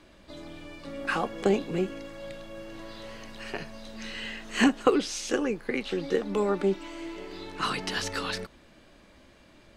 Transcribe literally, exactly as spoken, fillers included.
Outthink me? Those silly creatures did bore me. Oh, it does cost